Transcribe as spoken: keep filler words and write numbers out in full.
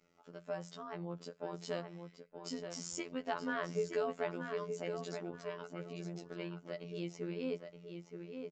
for the first time, or to or to, to, to sit with that man whose girlfriend or fiance has just walked out, refusing to believe that he is who he is, that he is who he is.